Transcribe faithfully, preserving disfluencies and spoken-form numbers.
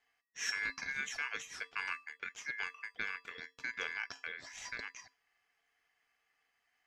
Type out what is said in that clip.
L'utilisation reste cependant compatible avec l'autorité de la transition.